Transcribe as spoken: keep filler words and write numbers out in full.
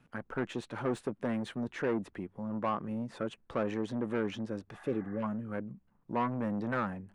I purchased a host of things from the tradespeople and bought me such pleasures and diversions as befitted one who had long been denied.